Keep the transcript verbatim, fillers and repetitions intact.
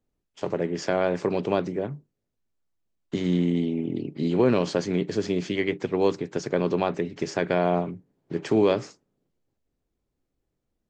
o sea, para que se haga de forma automática. Y, y bueno, o sea, signi- eso significa que este robot que está sacando tomates y que saca lechugas,